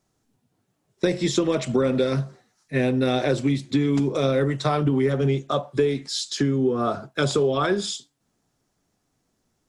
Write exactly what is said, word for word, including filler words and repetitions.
Thank you so much, Brenda. And uh, as we do uh, every time, do we have any updates to uh, S O Is?